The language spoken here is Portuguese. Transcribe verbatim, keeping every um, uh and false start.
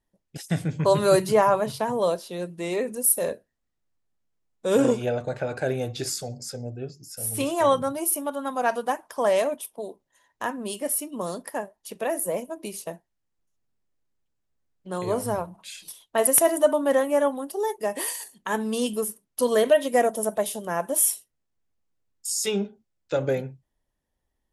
Como eu odiava a Charlotte, meu Deus do céu. É, e Ugh. ela com aquela carinha de sonsa, meu Deus do céu, eu não Sim, ela gostava não. dando em cima do namorado da Cleo, tipo, amiga, se manca, te preserva, bicha. Não gozava. Realmente. Mas as séries da Boomerang eram muito legais. Amigos, tu lembra de Garotas Apaixonadas? Sim, também.